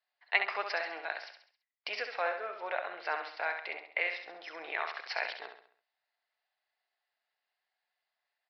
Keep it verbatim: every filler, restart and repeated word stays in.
Ein kurzer Hinweis. Diese Folge wurde am Samstag, den elften Juni aufgezeichnet.